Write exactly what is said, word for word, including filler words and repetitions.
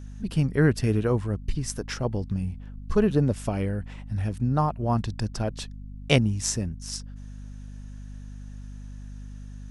I became irritated over a piece that troubled me, put it in the fire, and have not wanted to touch any since.